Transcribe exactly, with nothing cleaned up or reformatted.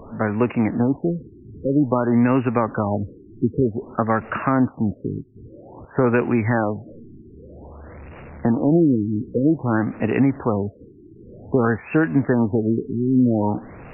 by looking at nature. Everybody knows about God because of our consciences, so that we have, in any any time, at any place, there are certain things that we, we know